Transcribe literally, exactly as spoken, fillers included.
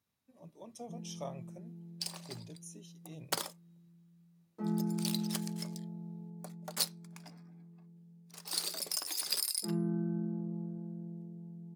In den und unteren Schranken findet sich in